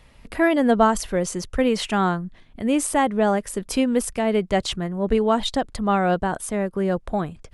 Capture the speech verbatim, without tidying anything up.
The current in the Bosphorus is pretty strong, and these sad relics of two misguided Dutchmen will be washed up tomorrow about Seraglio Point.